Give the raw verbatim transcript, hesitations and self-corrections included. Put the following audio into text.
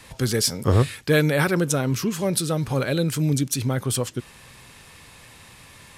besessen. Aha. Denn er hatte mit seinem Schulfreund zusammen, Paul Allen, fünfundsiebzig Microsoft